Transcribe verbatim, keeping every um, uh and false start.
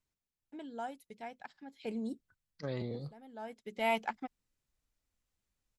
اللايت بتاعت احمد حلمي. ايوه. الافلام اللايت بتاعت احمد